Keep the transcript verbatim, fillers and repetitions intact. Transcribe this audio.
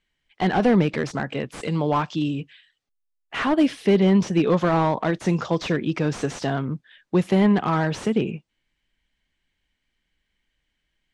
and other makers markets in Milwaukee, how they fit into the overall arts and culture ecosystem within our city.